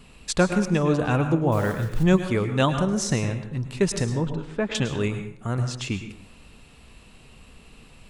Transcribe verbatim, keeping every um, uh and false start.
stuck his nose out of the water, and Pinocchio knelt on the sand and kissed him most affectionately on his cheek.